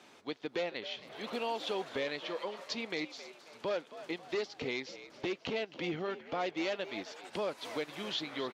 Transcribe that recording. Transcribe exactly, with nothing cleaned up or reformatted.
With the banish, you can also banish your own teammates, but in this case, they can't be hurt by the enemies. But when using your